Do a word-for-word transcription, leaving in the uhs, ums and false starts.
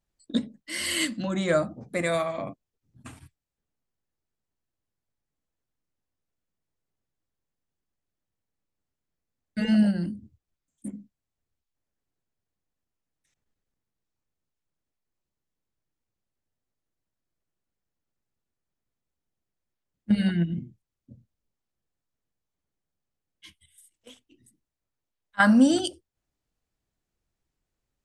Murió, pero mm, mm. A mí